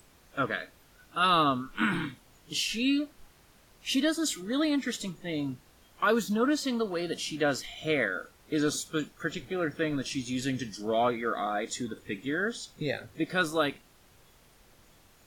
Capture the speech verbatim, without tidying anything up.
Okay. Um, she, she does this really interesting thing. I was noticing the way that she does hair is a sp- particular thing that she's using to draw your eye to the figures. Yeah. Because, like,